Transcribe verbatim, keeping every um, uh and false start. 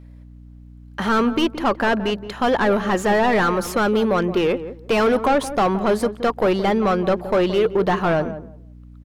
হাম্পিত থকা বিট্ঠল আৰু হাজাৰা ৰামস্বামী মন্দিৰ তেওঁলোকৰ স্তম্ভযুক্ত কল্যাণ মণ্ডপ শৈলীৰ উদাহৰণ।